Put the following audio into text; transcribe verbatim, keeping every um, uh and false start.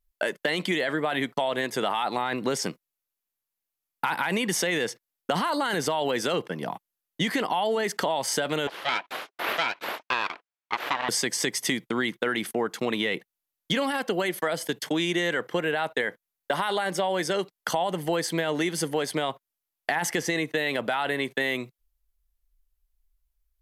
uh, thank you to everybody who called into the hotline. Listen, I, I need to say this. The hotline is always open, y'all. You can always call seven oh six, six two three, three four two eight. You don't have to wait for us to tweet it or put it out there. The hotline's always open. Call the voicemail, leave us a voicemail, ask us anything about anything.